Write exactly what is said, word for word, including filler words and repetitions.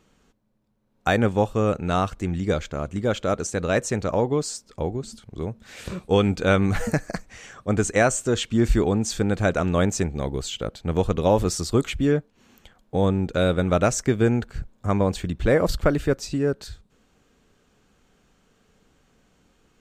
Eine Woche nach dem Ligastart. Ligastart ist der dreizehnten August, August, so. Und, ähm, und das erste Spiel für uns findet halt am neunzehnten August statt. Eine Woche drauf ist das Rückspiel. Und äh, wenn wir das gewinnen, haben wir uns für die Playoffs qualifiziert.